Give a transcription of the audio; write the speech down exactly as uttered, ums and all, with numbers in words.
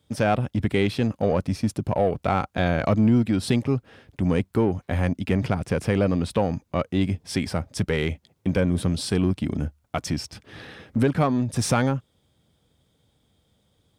koncerter i bagagen over de sidste par år, der er, og den nyudgivet single, Du må ikke gå, er han igen klar til at tage landet med storm og ikke se sig tilbage, endda nu som selvudgivende artist. Velkommen til sanger